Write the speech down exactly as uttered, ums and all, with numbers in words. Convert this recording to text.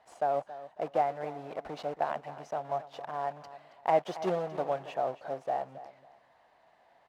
So again, really appreciate that, and thank you so much. And uh, just doing the one show, because um,